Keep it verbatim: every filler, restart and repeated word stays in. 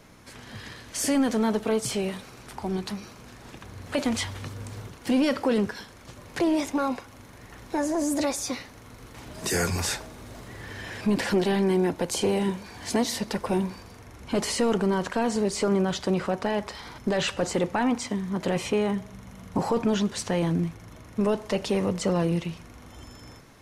Сын, это надо пройти в комнату. Пойдемте. Привет, Коленька. Привет, мам. Здрасте. Диагноз? Митохондриальная миопатия. Знаете, что это такое? Это все органы отказывают, сил ни на что не хватает. Дальше потеря памяти, атрофия. Уход нужен постоянный. Вот такие вот дела, Юрий.